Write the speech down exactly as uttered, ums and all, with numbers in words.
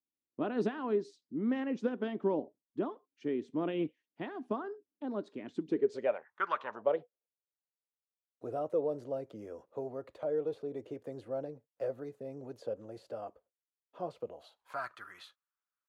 But as always, manage that bankroll. Don't chase money. Have fun, and let's cash some tickets together. Good luck, everybody. Without the ones like you, who work tirelessly to keep things running, everything would suddenly stop. Hospitals, factories,